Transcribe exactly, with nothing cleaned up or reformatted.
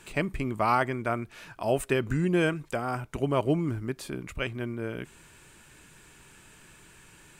Campingwagen dann auf der Bühne, da drumherum mit entsprechenden äh,